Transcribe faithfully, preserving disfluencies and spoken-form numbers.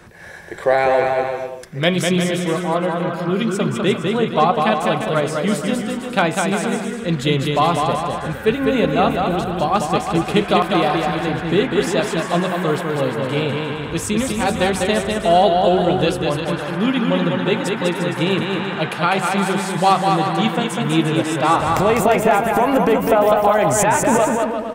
The crowd. Many seniors were honored, including some big-play Bobcats like Bryce Houston, Kai Caesar, and James Bostic. And fittingly enough, it was Bostic who kicked off the action with a big reception on the first play of the game. The seniors had their stamp all over this one, including one of the biggest plays of the game, a Kai Caesar swap when the defense needed a stop. Plays like that from the big fella are exactly what